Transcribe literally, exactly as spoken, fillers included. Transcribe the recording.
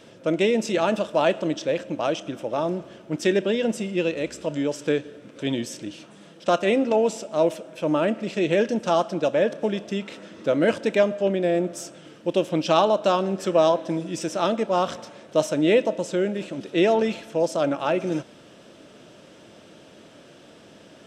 dann gehen Sie einfach weiter mit schlechtem Beispiel voran und zelebrieren Sie Ihre Extrawürste genüsslich. Statt endlos auf vermeintliche Heldentaten der Weltpolitik, der Möchtegern-Prominenz oder von Scharlatanen zu warten, ist es angebracht, dass ein jeder persönlich und ehrlich vor seiner eigenen